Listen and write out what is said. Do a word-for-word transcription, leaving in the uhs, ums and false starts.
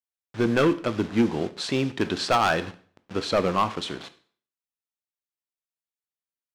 The note of the bugle seemed to decide the Southern officers.